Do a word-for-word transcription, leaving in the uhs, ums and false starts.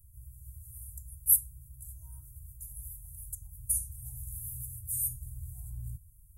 It's plum with a bit of teal. It's super warm.